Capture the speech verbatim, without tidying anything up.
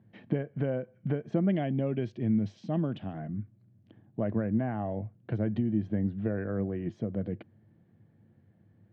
The, the, the, something I noticed in the summertime, like right now, because I do these things very early so that it,